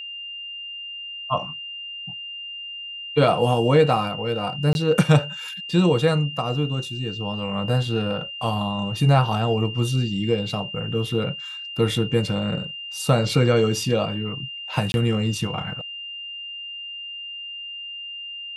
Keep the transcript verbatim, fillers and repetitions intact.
啊，对啊，我我也打，我也打，但是其实我现在打的最多其实也是王者荣耀，但是嗯、呃现在好像我都不是一个人上分，都是都是变成算社交游戏了，就喊兄弟们一起玩了。